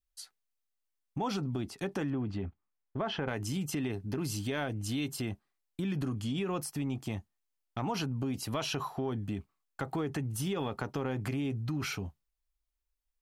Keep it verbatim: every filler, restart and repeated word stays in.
Может быть, это люди, ваши родители, друзья, дети или другие родственники. А может быть, ваше хобби, какое-то дело, которое греет душу.